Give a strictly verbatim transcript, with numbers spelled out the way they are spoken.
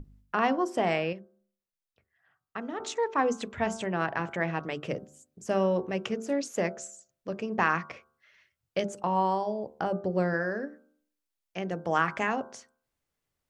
I will say, I'm not sure if I was depressed or not after I had my kids. So my kids are six. Looking back, it's all a blur and a blackout.